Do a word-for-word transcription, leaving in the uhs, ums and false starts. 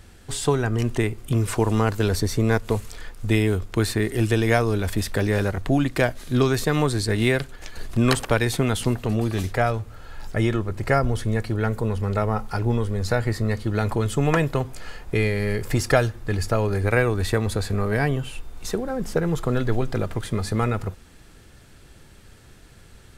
Solamente informar del asesinato de pues eh, el delegado de la Fiscalía de la República. Lo deseamos desde ayer, nos parece un asunto muy delicado. Ayer lo platicábamos, Iñaki Blanco nos mandaba algunos mensajes. Iñaki Blanco en su momento, eh, fiscal del estado de Guerrero, decíamos hace nueve años, y seguramente estaremos con él de vuelta la próxima semana.